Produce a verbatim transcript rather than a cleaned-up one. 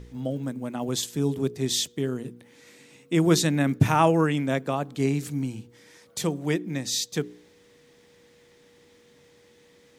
moment when I was filled with His Spirit. It was an empowering that God gave me to witness, to